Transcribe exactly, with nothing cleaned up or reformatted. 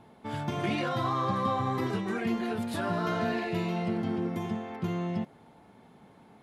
Beyond the brink of time.